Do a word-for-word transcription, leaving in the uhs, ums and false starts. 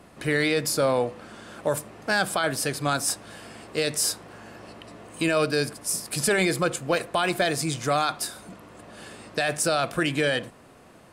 period, so or eh, five to six months. It's, you know, the considering as much body fat as he's dropped, that's uh, pretty good.